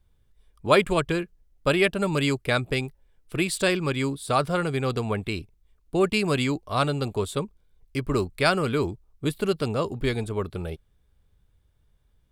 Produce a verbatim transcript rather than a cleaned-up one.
White water, పర్యటనం మరియు camping, freestyle మరియు సాధారణ వినోదం వంటి పోటీ మరియు ఆనందం కోసం ఇప్పుడు క్యానోలు విస్తృతంగా ఉపయోగించబడుతున్నాయి.